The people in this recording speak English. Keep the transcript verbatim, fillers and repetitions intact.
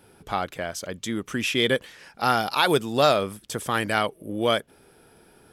podcast. I do appreciate it. Uh, I would love to find out what